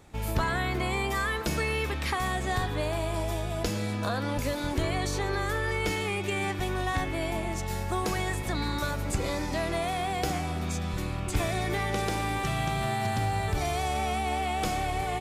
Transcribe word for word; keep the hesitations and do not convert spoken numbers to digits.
Finding I'm free because of it. Unconditionally giving love is the wisdom of tenderness. Tenderness.